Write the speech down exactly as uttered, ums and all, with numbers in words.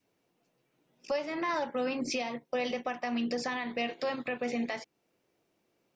Fue senador provincial por el departamento San Alberto en representación del Departamento Limítrofe.